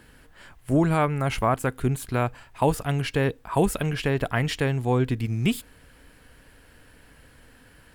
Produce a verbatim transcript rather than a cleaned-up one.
wohlhabender schwarzer Künstler Hausangestell- Hausangestellte einstellen wollte, die nicht